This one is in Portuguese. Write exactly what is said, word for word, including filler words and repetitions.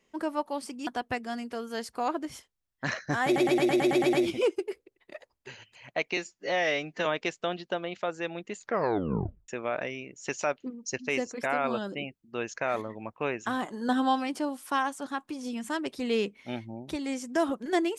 nunca vou conseguir tá pegando em todas as cordas. Ai, ai, ai, ai, ai, ai. É que, é, então, é questão de também fazer muita escala. Você vai, você sabe, você Se fez escala, acostumando. assim, estudou escala, alguma coisa? Ah, normalmente eu faço rapidinho, sabe? Aquele, Uhum. aqueles. Do... Não é nem